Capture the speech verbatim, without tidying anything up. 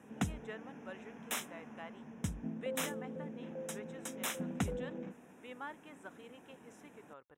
کے German version کی ہدایت کاری وجیا مہتا نے برٹش نیشنل تھیٹر بیمار کے ذخیرے کے حصے کے طور پر